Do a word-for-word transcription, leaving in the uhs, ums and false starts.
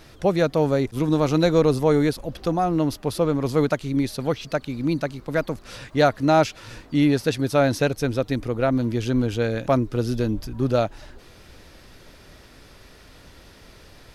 powiatowej, zrównoważonego rozwoju jest optymalnym sposobem rozwoju takich miejscowości, takich gmin, takich powiatów jak nasz i jesteśmy całym sercem za tym programem. Wierzymy, że pan prezydent Duda